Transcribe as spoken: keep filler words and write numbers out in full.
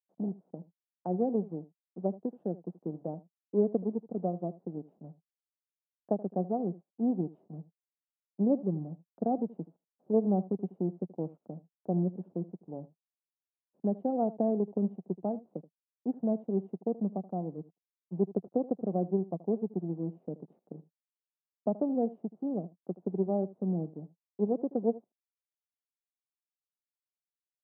Молчу. А я лежу, застывшая в куске льда, и это будет продолжаться вечно. Как оказалось, не вечно. Медленно, крадучись, словно охотящаяся кошка, ко мне пришло тепло. Сначала оттаяли кончики пальцев, их начало щекотно покалывать, будто кто-то проводил по коже перьевой щеточкой. Потом я ощутила, как согреваются ноги, и вот это вот